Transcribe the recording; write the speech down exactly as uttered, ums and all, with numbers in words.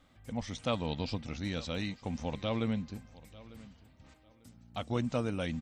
Hemos estado dos o tres días ahí confortablemente a cuenta de la